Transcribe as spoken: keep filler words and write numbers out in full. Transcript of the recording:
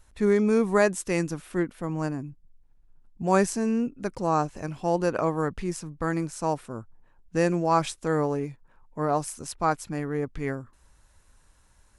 To remove red stains of fruit from linen. Moisten the cloth and hold it over a piece of burning sulfur, then wash thoroughly, or else the spots may reappear.